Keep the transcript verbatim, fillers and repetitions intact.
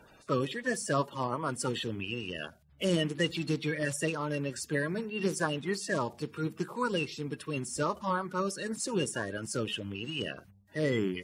exposure to self-harm on social media, and that you did your essay on an experiment you designed yourself to prove the correlation between self-harm posts and suicide on social media. Hey,